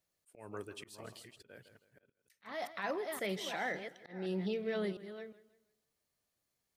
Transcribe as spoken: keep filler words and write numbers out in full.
former that you saw cute today? I, I would say Sharp. I mean, he really